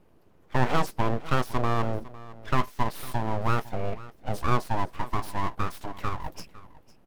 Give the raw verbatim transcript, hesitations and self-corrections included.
Her husband, Hassanan Hafiz Shinawatra, is also a professor at Boston College.